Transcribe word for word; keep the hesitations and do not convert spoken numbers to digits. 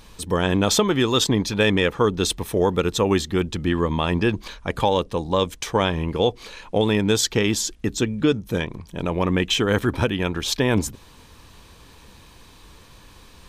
It's Brian. Now, some of you listening today may have heard this before, but it's always good to be reminded. I call it the love triangle, only in this case, it's a good thing, and I want to make sure everybody understands that.